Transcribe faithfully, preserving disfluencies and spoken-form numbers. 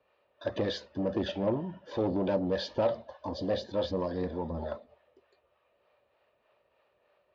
Aquest mateix nom fou donat més tard als mestres de la llei romana.